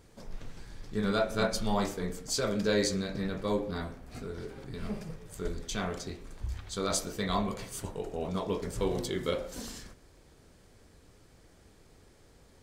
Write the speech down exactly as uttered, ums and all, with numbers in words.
You know, that that's my thing. Seven days in a, in a boat now, for, you know, for charity. So that's the thing I'm looking for, or not looking forward to, but